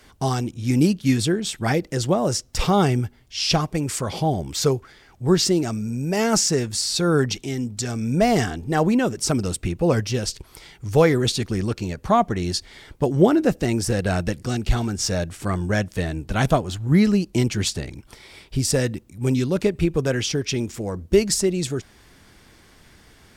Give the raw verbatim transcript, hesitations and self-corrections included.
on unique users, right? As well as time shopping for homes. So we're seeing a massive surge in demand. Now, we know that some of those people are just voyeuristically looking at properties, but one of the things that uh, that Glenn Kelman said from Redfin that I thought was really interesting, he said, when you look at people that are searching for big cities versus